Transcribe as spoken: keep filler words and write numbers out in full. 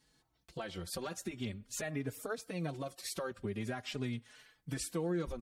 Pleasure. So let's dig in. Sandy, the first thing I'd love to start with is actually the story of